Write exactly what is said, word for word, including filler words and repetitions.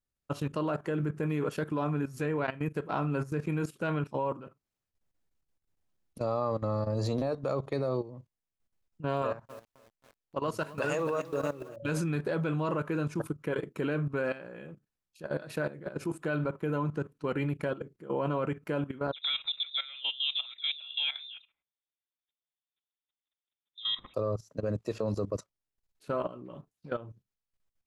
عشان يطلع الكلب التاني يبقى شكله عامل ازاي وعينيه تبقى عاملة ازاي. في ناس بتعمل الحوار ده. اه انا جينات بقى وكده و... اه خلاص احنا بحب لازم برضه انا ال- لازم نتقابل مرة كده نشوف الك- الكلاب. آه، شا- شا- اشوف كلبك كده وانت توريني كلبك وانا اوريك كلبي بقى. خلاص نبقى نتفق ونظبطها. ان شاء الله، يلا.